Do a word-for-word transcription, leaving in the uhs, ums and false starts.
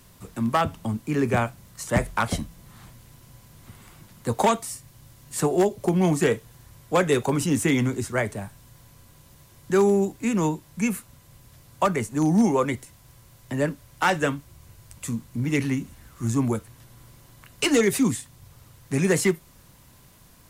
embarked on illegal strike action. The court, so come say what the commission is saying, you know, is right. Uh, they will, you know, give orders. They will rule on it, and then ask them to immediately resume work. If they refuse, the leadership